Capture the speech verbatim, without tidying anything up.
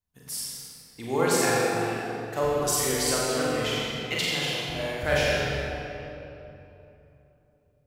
It's the war is happening. Culling the sphere of self-determination. International pressure.